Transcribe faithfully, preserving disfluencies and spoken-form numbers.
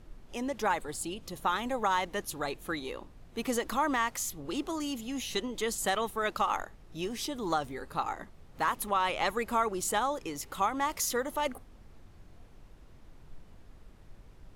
in the driver's seat to find a ride that's right for you. Because at CarMax, we believe you shouldn't just settle for a car. You should love your car. That's why every car we sell is CarMax certified